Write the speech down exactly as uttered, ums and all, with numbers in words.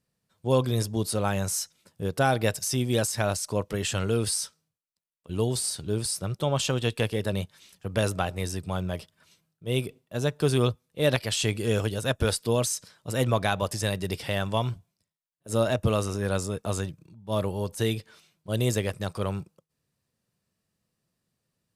Walgreens Boots Alliance, Target, C V S Health Corporation, Lowe's, Lowe's, Lowe's, nem tudom azt sem, hogy hogy kell kéteni, és a Best Buy-t nézzük majd meg. Még ezek közül érdekesség, hogy az Apple Stores az egymagában a tizenegyedik helyen van. Ez az Apple az azért az, az egy baró cég, majd nézegetni akarom